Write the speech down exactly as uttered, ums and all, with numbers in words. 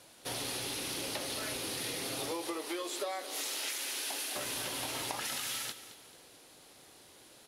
A little bit of veal stock.